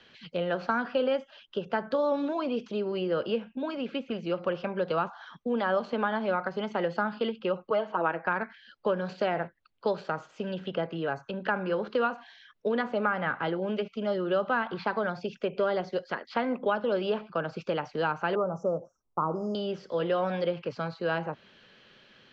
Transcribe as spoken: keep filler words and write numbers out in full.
en Los Ángeles, que está todo muy distribuido y es muy difícil si vos, por ejemplo, te vas una o dos semanas de vacaciones a Los Ángeles, que vos puedas abarcar, conocer cosas significativas. En cambio, vos te vas una semana a algún destino de Europa y ya conociste toda la ciudad, o sea, ya en cuatro días que conociste la ciudad, salvo, no sé, París o Londres, que son ciudades